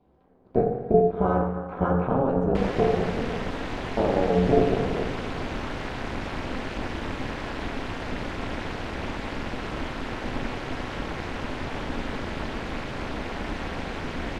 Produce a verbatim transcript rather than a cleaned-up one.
他他弹完之后，哦。